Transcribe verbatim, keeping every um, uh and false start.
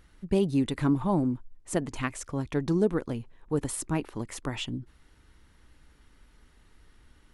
"Beg you to come home," said the tax collector deliberately, with a spiteful expression.